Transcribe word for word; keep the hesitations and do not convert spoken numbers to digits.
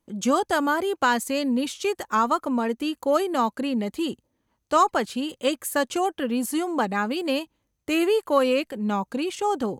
જો તમારી પાસે નિશ્ચિત આવક મળતી કોઈ નોકરી નથી, તો પછી એક સચોટ રિઝ્યુમ બનાવીને તેવી કોઈ એક નોકરી શોધો.